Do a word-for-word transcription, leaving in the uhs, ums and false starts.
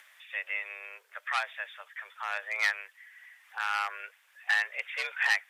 in the process of composing and um, and its impact